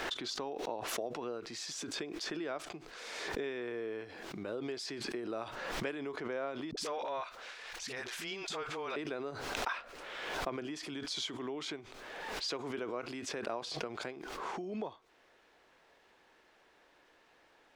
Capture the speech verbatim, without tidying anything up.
skal stå og forberede de sidste ting til i aften, øh, madmæssigt, eller hvad det nu kan være, lige stå og skal have et fint tøj på, eller et eller andet, ah, og man lige skal lytte til Psykologien, så kunne vi da godt lige tage et afsnit omkring humor.